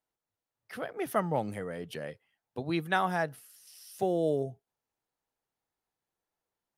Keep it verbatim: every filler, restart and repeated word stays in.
correct me if I'm wrong here, A J, but we've now had four